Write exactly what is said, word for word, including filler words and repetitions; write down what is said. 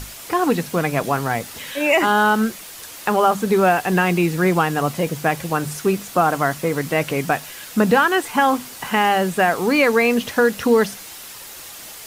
God, we just want to get one right. Yeah. Um, and we'll also do a, a nineties rewind that'll take us back to one sweet spot of our favorite decade. But Madonna's health has uh, rearranged her tour